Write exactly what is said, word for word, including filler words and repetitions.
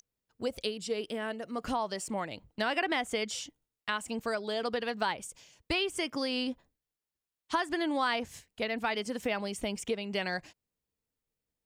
with A J and McCall this morning. Now, I got a message asking for a little bit of advice. Basically, husband and wife get invited to the family's Thanksgiving dinner.